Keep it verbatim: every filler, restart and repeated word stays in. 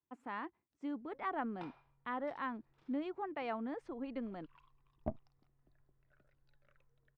बासआ जोबोद आराममोन आरो आं नै घन्टायावनो सौहैदोंमोन।